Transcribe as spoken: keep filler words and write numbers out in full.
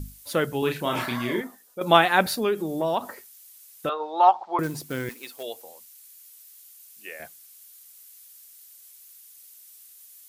so bullish one for you, but my absolute lock, the lock wooden spoon, is Hawthorn. Yeah.